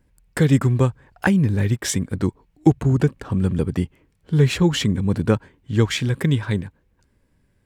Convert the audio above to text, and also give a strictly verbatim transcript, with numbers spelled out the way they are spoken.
ꯀꯔꯤꯒꯨꯝꯕ ꯑꯩꯅ ꯂꯥꯏꯔꯤꯛꯁꯤꯡ ꯑꯗꯨ ꯎꯄꯨꯗ ꯊꯝꯂꯝꯂꯕꯗꯤ ꯂꯩꯁꯧꯁꯤꯡꯅ ꯃꯗꯨꯗ ꯌꯧꯁꯤꯜꯂꯛꯀꯅꯤ ꯍꯥꯏꯅ꯫